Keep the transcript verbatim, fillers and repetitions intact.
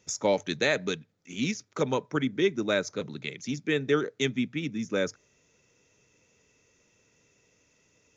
scoffed at that, but he's come up pretty big the last couple of games. He's been their M V P these last.